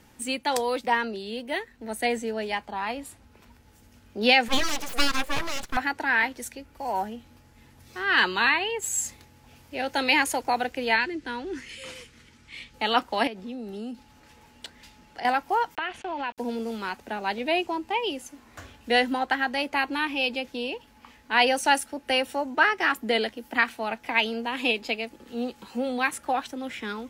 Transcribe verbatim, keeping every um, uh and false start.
Visita hoje da amiga, vocês viram aí atrás. E é realmente, corre atrás, diz que corre. Ah, mas eu também já sou cobra criada, então ela corre de mim. Ela passa lá pro rumo do mato pra lá, de vez em quando é isso. Meu irmão tava deitado na rede aqui, aí eu só escutei, foi o bagaço dele aqui pra fora, caindo da rede, cheguei rumo as costas no chão.